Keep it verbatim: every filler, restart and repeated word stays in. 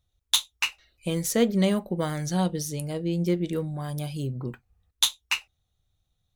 Ensi egi n'ey'okubanza aha bizinga bingi ebiri omu mwanya ahaiguru.